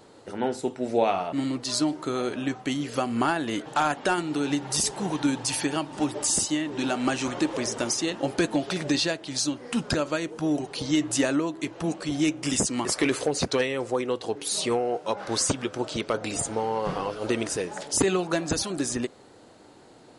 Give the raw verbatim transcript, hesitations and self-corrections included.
Renonce au pouvoir. Nous nous disons que le pays va mal et à attendre les discours de différents politiciens de la majorité présidentielle, on peut conclure déjà qu'ils ont tout travaillé pour qu'il y ait dialogue et pour qu'il y ait glissement. Est-ce que le Front citoyen voit une autre option possible pour qu'il n'y ait pas glissement en deux mille seize? C'est l'organisation des élections.